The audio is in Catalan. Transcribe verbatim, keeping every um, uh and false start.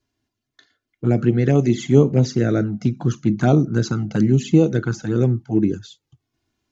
La primera audició va ser a l'antic Hospital de Santa Llúcia de Castelló d'Empúries.